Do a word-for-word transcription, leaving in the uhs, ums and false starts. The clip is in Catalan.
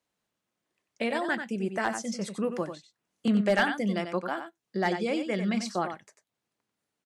Era una activitat sense escrúpols, imperant en l'època la llei del més fort.